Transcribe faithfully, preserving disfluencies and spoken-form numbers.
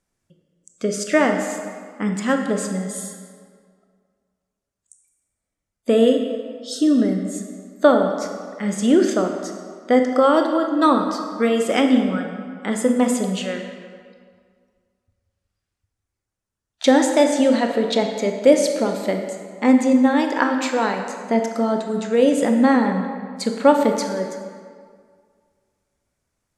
distress, and helplessness. They, humans, thought, as you thought, that God would not raise anyone as a messenger. Just as you have rejected this prophet and denied outright that God would raise a man to prophethood,